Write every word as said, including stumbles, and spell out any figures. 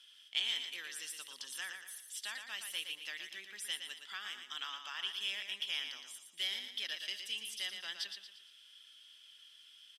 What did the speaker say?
and irresistible desserts. Start by saving thirty-three percent with Prime on all body care and candles. Then get a fifteen stem bunch of...